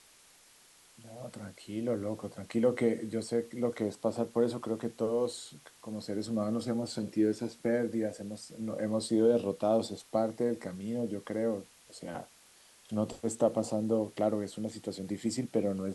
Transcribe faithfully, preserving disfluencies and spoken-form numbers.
No, tranquilo, loco, tranquilo que yo sé lo que es pasar por eso. Creo que todos como seres humanos hemos sentido esas pérdidas, hemos, no- hemos sido derrotados, es parte del camino, yo creo. O sea, no te está pasando, claro, es una situación difícil, pero no es